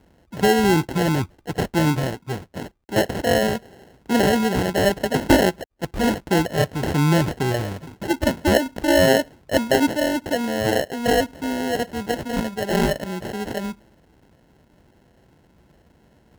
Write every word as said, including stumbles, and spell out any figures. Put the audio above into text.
William kind of explained that, that, uh, you know, you know, the Princeton as a semester, the adventures and the, the, the, the, the,